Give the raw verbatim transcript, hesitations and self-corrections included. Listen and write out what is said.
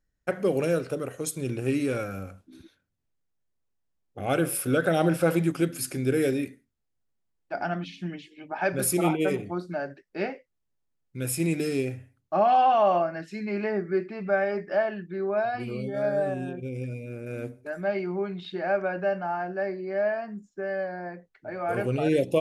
بحب اغنيه لتامر حسني اللي هي، عارف اللي كان عامل فيها فيديو كليب في اسكندريه دي؟ لا انا مش مش مش بحب ناسيني الصراحه تامر ليه. حسني قد ايه. ناسيني ليه. اه ناسيني ليه بتبعد قلبي وياك، بهواك. ده ما يهونش ابدا عليا انساك. ايوه عارف اغنيه عارف.